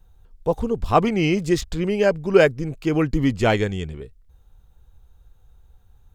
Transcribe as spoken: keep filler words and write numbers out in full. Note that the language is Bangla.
কখনো ভাবিনি যে স্ট্রিমিং অ্যাপগুলো একদিন কেবল টিভির জায়গা নিয়ে নেবে।